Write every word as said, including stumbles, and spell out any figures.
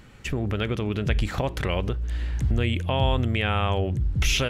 u Benego to był ten taki hot rod, no i on miał prze